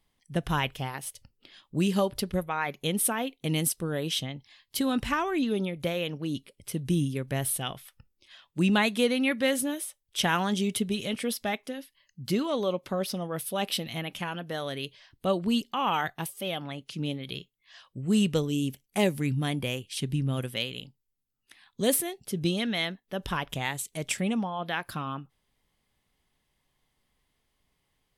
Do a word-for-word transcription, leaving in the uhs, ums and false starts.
the podcast. We hope to provide insight and inspiration to empower you in your day and week to be your best self. We might get in your business, challenge you to be introspective, do a little personal reflection and accountability, but we are a family community. We believe every Monday should be motivating. Listen to B M M, the podcast, at Trina Mall dot com.